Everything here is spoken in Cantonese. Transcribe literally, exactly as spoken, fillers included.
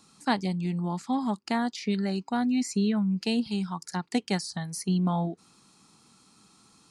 法人員和科學家處理關於使用機器學習的日常事務